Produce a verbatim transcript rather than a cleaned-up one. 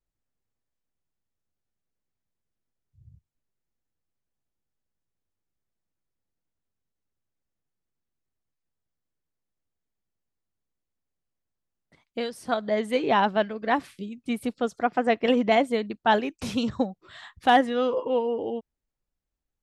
Eu só desenhava no grafite, se fosse para fazer aqueles desenhos de palitinho, fazia o,